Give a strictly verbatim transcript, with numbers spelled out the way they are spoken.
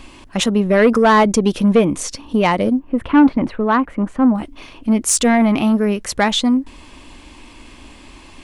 "I shall be very glad to be convinced," he added, his countenance relaxing somewhat in its stern and angry expression.